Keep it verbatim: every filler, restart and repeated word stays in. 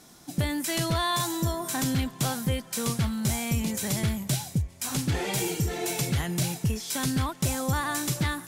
Mpenzi wangu hanipa vitu amazing, amazing. Na nikisha nokewa na